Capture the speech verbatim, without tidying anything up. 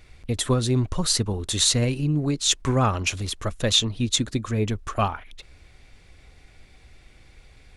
It was impossible to say in which branch of his profession he took the greater pride.